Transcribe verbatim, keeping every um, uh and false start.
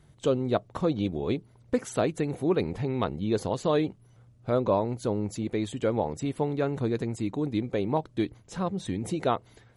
進入區議會，迫使政府聆聽民意嘅所需。香港眾志秘書長黃之鋒因佢嘅政治觀點被剝奪參選資格，